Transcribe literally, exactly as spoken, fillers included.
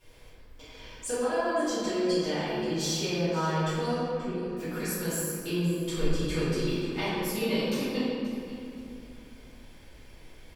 So what I wanted to do today is share my twelve for Christmas in twenty twenty, and it's unique.